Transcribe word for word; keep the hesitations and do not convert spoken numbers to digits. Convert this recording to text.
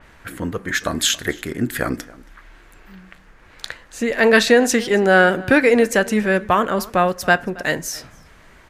von der Bestandsstrecke entfernt. Sie engagieren sich in der Bürgerinitiative Bahnausbau zwei Punkt eins.